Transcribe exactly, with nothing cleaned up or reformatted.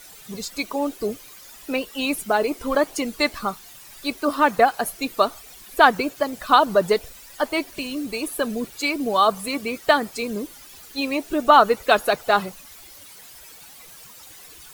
ਦ੍ਰਿਸ਼ਟੀਕੋਣ ਤੋਂ, ਮੈਂ ਇਸ ਬਾਰੇ ਥੋੜ੍ਹਾ ਚਿੰਤਤ ਹਾਂ ਕਿ ਤੁਹਾਡਾ ਅਸਤੀਫਾ ਸਾਡੇ ਤਨਖਾਹ ਬਜਟ ਅਤੇ ਟੀਮ ਦੇ ਸਮੁੱਚੇ ਮੁਆਵਜ਼ੇ ਦੇ ਢਾਂਚੇ ਨੂੰ ਕਿਵੇਂ ਪ੍ਰਭਾਵਿਤ ਕਰ ਸਕਦਾ ਹੈ।